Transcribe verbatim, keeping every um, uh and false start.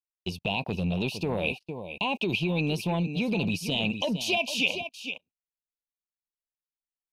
is back with another story. After hearing this one, you're going to be saying, "Objection!"